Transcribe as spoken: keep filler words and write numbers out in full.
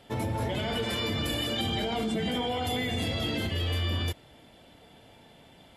Can I have a second award, please?